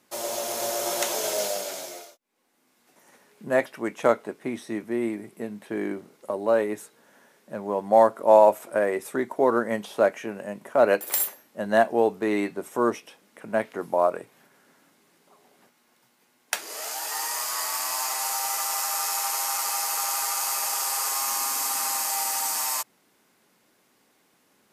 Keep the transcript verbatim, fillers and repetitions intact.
Next, we chuck the P C V into a lathe, and we'll mark off a three-quarter inch section and cut it, and that will be the first connector body.